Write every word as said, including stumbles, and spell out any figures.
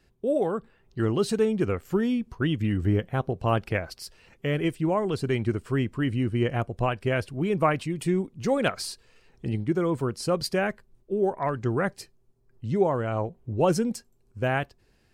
or you're listening to the free preview via Apple Podcasts. And if you are listening to the free preview via Apple Podcast, we invite you to join us. And you can do that over at Substack, or our direct U R L wasn't that